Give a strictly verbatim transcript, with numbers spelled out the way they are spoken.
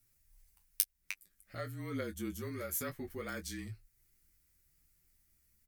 hafi wole dzodzom le seƒoƒo la dzi.